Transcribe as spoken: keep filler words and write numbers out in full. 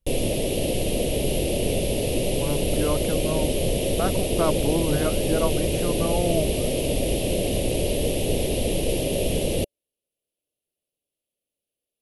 Mano, pior que eu não... Na computador, geralmente eu não...